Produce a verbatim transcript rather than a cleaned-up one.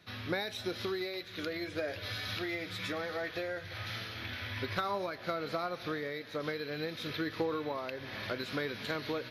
match the three eighths because I use that three eighths joint right there. The cowl I cut is out of three eighths, so I made it an inch and three quarter wide. I just made a template